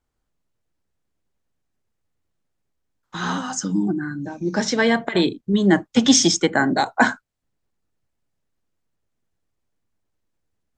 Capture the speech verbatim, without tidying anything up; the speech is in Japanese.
ああ、そうなんだ。昔はやっぱりみんな敵視してたんだ。